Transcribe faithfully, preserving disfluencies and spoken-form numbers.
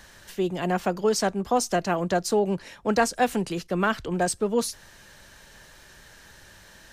wegen einer vergrößerten Prostata unterzogen und das öffentlich gemacht, um das Bewusstsein